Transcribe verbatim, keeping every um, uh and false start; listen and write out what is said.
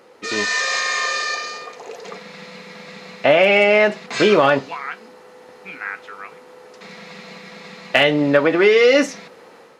And rewind. One, naturally. And the winner is